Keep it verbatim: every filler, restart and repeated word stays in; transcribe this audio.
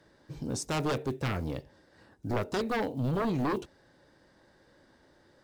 stawia pytanie: dlatego mój lud